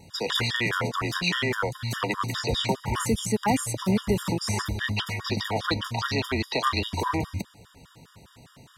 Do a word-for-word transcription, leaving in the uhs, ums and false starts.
Ce qui se passe en Île-de-France.